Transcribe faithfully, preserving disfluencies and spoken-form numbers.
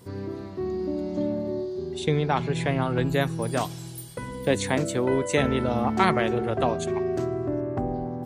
星云大师宣扬人间佛教，在全球建立了二百多个道场。